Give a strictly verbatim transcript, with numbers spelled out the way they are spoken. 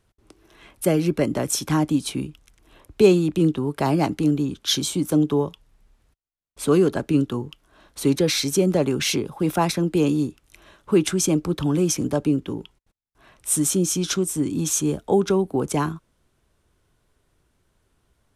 在日本的其他地区，变异病毒感染病例持续增多。所有的病毒随着时间的流逝会发生变异，会出现不同类型的病毒。此信息出自一些欧洲国家。